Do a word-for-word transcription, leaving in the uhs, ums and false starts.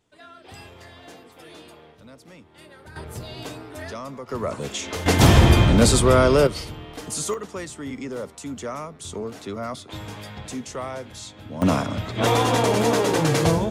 And that's me, John Booker Rutledge. And this is where I live. It's the sort of place where you either have two jobs or two houses, two tribes, one island.